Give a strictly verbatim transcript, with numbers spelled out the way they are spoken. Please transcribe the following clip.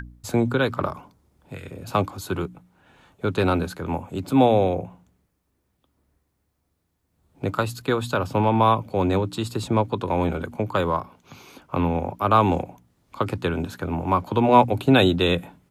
過ぎくらいから、えー、参加する予定なんですけども、いつも寝かしつけをしたらそのままこう寝落ちしてしまうことが多いので、今回はあのアラームをかけてるんですけども、まあ子供が起きないで